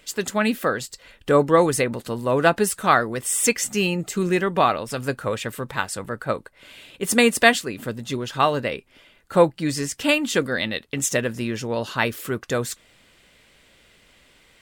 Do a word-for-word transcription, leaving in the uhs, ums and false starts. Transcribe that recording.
The twenty-first, Dobro was able to load up his car with sixteen two-liter bottles of the kosher for Passover Coke. It's made specially for the Jewish holiday. Coke uses cane sugar in it instead of the usual high fructose